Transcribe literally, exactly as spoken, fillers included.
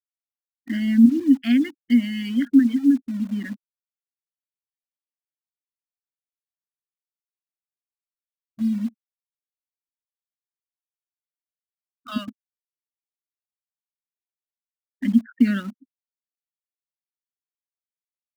آآ مين اللي قالت آآ يا أحمد يا أحمد في الجزيرة؟ إمم. آه. أدّيك اختيارات.